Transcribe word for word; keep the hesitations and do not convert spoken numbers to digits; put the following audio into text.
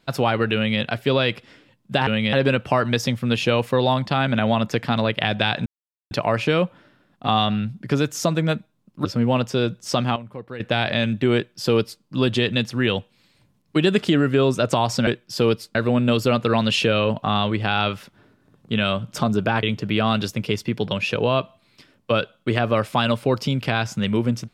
That's why we're doing it. I feel like that doing it had been a part missing from the show for a long time, and I wanted to kind of like add that into our show um, because it's something that we wanted to somehow incorporate that and do it so it's legit and it's real. We did the key reveals. That's awesome. So it's everyone knows they're out there on the show. Uh, we have, you know, tons of backing to be on just in case people don't show up. But we have our final fourteen cast and they move into